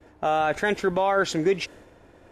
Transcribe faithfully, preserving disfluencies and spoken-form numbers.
uh, trencher bar, some good